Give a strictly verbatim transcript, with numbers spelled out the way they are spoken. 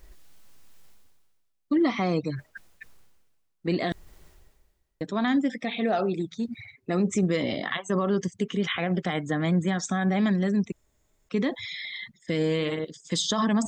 كل حاجة بالأغاني. طب انا عندي فكرة حلوة قوي ليكي. لو انت ب... عايزة برضو تفتكري الحاجات بتاعت زمان دي، عشان انا دايما لازم تك- كده في في الشهر